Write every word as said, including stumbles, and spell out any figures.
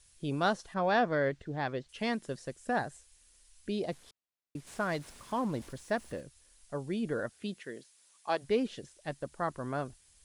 He must, however, to have his chance of success, be a besides calmly perceptive, a reader of features, audacious at the proper moment.